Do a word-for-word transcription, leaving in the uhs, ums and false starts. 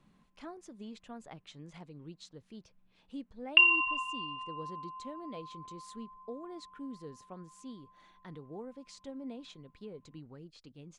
Counts of these transactions having reached Lafitte, he plainly perceived there was a determination to sweep all his cruisers from the sea, and a war of extermination appeared to be waged against